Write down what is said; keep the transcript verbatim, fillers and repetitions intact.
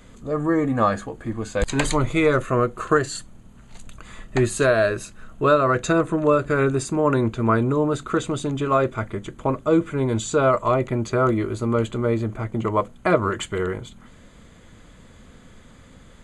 They're really nice, what people say. So this one here from a Chris, who says, well, I returned from work early this morning to my enormous Christmas in July package. Upon opening, and sir, I can tell you it was the most amazing packing job I've ever experienced.